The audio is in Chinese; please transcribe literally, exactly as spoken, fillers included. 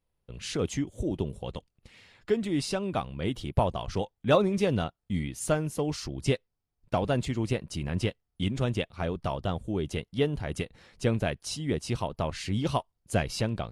等社区互动活动。根据香港媒体报道说，辽宁舰呢与三艘蜀舰、导弹驱逐舰济南舰、银川舰还有导弹护卫舰烟台舰将在七月七号到十一号在香港